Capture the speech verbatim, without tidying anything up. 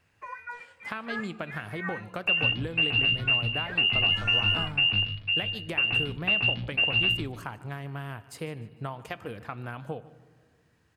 ถ้าไม่มีปัญหาให้บ่นก็จะบ่นเรื่องเล็กๆน้อยๆได้อยู่ตลอดทั้งวันและอีกอย่างคือแม่ผมเป็นคนที่ฟีลขาดง่ายมากเช่นน้องแค่เผลอทำน้ำหก